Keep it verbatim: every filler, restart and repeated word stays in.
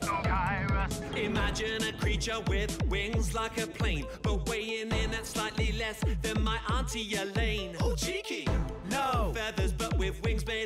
Imagine a creature with wings like a plane, but weighing in at slightly less than my Auntie Elaine. Oh, cheeky! No feathers, but with wings made